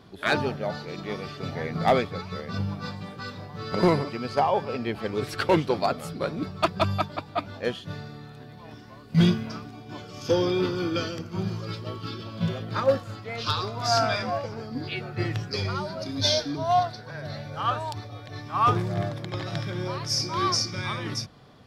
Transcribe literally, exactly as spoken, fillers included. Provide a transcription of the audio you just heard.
Also doch, in die Richtung gehen, aber ist ja schön. Also, die müssen auch in den Verlust. Jetzt kommt der Watzmann. Echt? Mit voller Wut aus dem Ohr in die Schlucht. Die Schlucht. Und mein Herz ist weit.